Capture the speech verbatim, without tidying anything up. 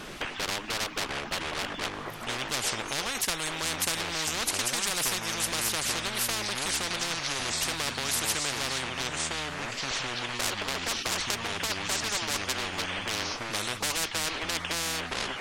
درود بر شما. آقای طلایی، مهمترین موضوعاتی که توی جلسه دیروز مطرح شده می‌فرمایید که شامل چه مباحث و چه محورایی بوده؟ بله. واقعاً اینه که